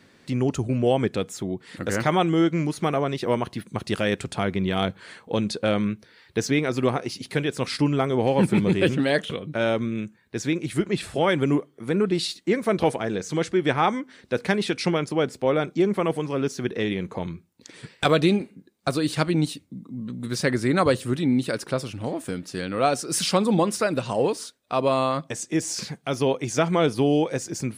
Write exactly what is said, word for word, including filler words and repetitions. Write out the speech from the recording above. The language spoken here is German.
die Note Humor mit dazu. Okay. Das kann man mögen, muss man aber nicht, aber macht die macht die Reihe total genial. Und ähm, deswegen, also du, ich, ich könnte jetzt noch stundenlang über Horrorfilme reden. Ich merke schon. Ähm, deswegen, ich würde mich freuen, wenn du wenn du dich irgendwann drauf einlässt. Zum Beispiel, wir haben, das kann ich jetzt schon mal so weit spoilern, irgendwann auf unserer Liste wird Alien kommen. Aber den, also ich habe ihn nicht bisher gesehen, aber ich würde ihn nicht als klassischen Horrorfilm zählen, oder? Es ist schon so Monster in the House, aber... Es ist, also ich sag mal so, es ist ein